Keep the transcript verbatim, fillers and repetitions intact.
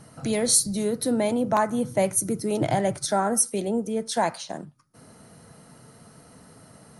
appears due to many body effects between electrons feeling the attraction.